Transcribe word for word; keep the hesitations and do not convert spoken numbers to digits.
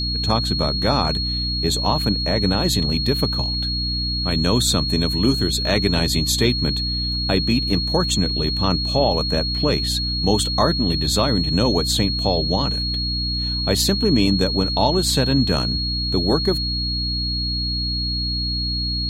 that talks about God is often agonizingly difficult. I know something of Luther's agonizing statement, "I beat importunately upon Paul at that place, most ardently desiring to know what Saint Paul wanted." I simply mean that when all is said and done, the work of